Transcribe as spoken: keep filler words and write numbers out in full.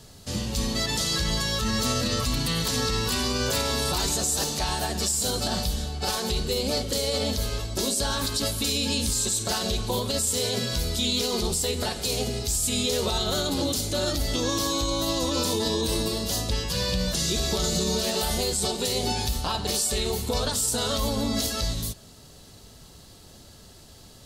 Faz essa cara de santa pra me derreter, usa artifícios pra me convencer que eu não sei pra quê, se eu a amo tanto. E quando ela resolver abrir seu coração,